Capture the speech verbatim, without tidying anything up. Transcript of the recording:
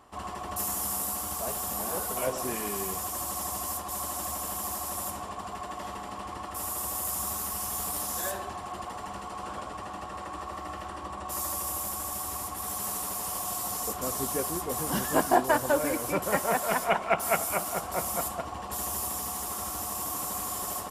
Ah, c'est... Un truc à tout, comme ça, c'est